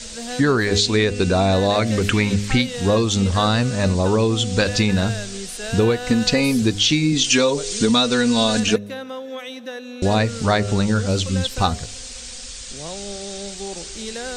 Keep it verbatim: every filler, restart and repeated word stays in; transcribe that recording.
furiously at the dialogue between Pete Rosenheim and La Rose Bettina, though it contained the cheese joke, the mother-in-law joke, wife rifling her husband's pocket.